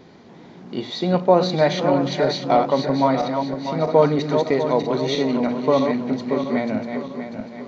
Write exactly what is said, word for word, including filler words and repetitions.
If Singapore's national interests are compromised, Singapore needs to state our position in a firm and principled manner.